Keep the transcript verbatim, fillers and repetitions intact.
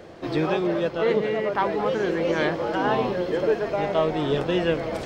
जिउँदै उयो त टाउको मात्रै हेर्दै क्या यो त हेर्दै छ